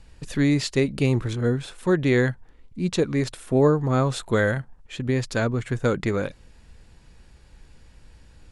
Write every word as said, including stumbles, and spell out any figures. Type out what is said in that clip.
Three state game preserves for deer, each at least four miles square, should be established without delay.